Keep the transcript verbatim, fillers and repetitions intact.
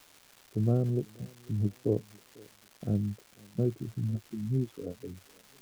The man looked up from his book, and, noticing nothing newsworthy,